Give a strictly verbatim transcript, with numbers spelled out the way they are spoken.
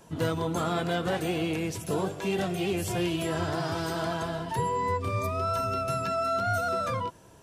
தமமானவரே ஸ்தோத்திரம் இயேசையா.